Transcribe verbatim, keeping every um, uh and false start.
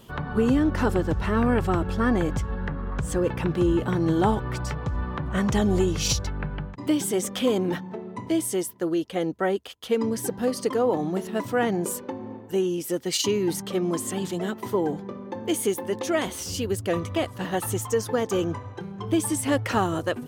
We uncover the power of our planet so it can be unlocked and unleashed. This is Kim. This is the weekend break Kim was supposed to go on with her friends. These are the shoes Kim was saving up for. This is the dress she was going to get for her sister's wedding. This is her car that